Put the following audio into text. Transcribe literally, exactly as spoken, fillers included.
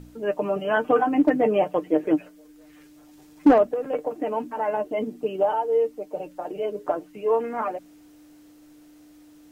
de comunidad, solamente de mi asociación. Nosotros le cosemos para las entidades, Secretaría de Educación, a la